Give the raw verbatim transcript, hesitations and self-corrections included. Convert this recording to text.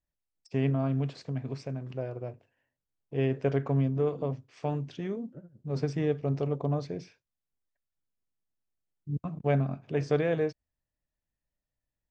Sí, no, hay muchos que me gustan, a mí, la verdad. Eh, te recomiendo Of Foundry. No sé si de pronto lo conoces. ¿No? Bueno, la historia de él es